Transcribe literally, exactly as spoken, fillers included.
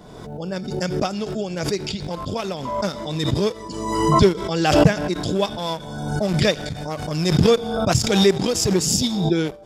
On a mis un panneau où on avait écrit en trois langues. Un, en hébreu, deux, en latin et trois, en, en grec, en, en hébreu, parce que l'hébreu, c'est le signe de